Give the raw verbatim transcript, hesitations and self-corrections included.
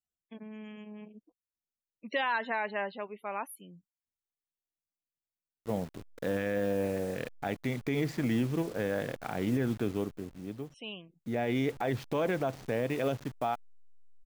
Hum, já, já, já, já ouvi falar sim. Pronto. É... Aí tem, tem esse livro, é, A Ilha do Tesouro Perdido. Sim. E aí a história da série, ela se passa